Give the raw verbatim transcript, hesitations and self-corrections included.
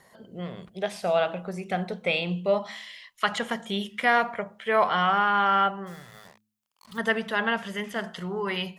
Mhmm, da sola per così tanto tempo, faccio fatica proprio a mhmm, ad abituarmi alla presenza altrui.